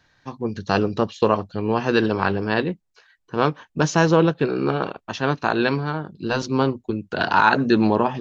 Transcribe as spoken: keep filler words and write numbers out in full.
كنت اتعلمتها بسرعة، كان واحد اللي معلمها لي. تمام، بس عايز اقول لك ان انا عشان اتعلمها لازما كنت اعدي بمراحل